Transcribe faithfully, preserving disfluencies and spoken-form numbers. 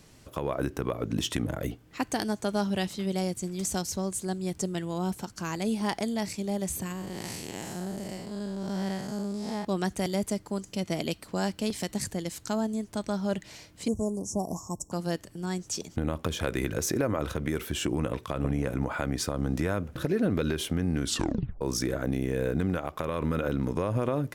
قواعد التباعد الاجتماعي. حتى أن التظاهرة في ولاية نيو ساوث ويلز لم يتم الموافقة عليها إلا خلال الساعات، ومتى لا تكون كذلك؟ وكيف تختلف قوانين التظاهر في ظل جائحة كوفيد تسعة عشر؟ نناقش هذه الأسئلة مع الخبير في الشؤون القانونية المحامي سايمون دياب. خلينا نبلش من نيو ساوث ويلز، يعني نمنع قرار منع المظاهرة